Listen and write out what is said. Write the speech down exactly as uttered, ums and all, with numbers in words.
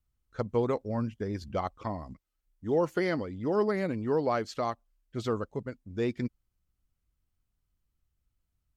Kubota Orange Days dot com. Your family, your land, and your livestock deserve equipment they can